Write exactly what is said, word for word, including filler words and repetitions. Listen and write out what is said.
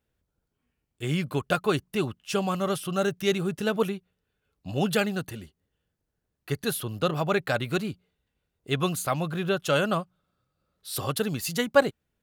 ଏଇ ଗୋଟାକ ଏତେ ଉଚ୍ଚ ମାନର ସୁନାରେ ତିଆରି ହୋଇଥିଲା ବୋଲି ମୁଁ ଜାଣି ନଥିଲି! କେତେ ସୁନ୍ଦର ଭାବରେ କାରିଗରି ଏବଂ ସାମଗ୍ରୀର ଚୟନ ସହଜରେ ମିଶିଯାଇପାରେ!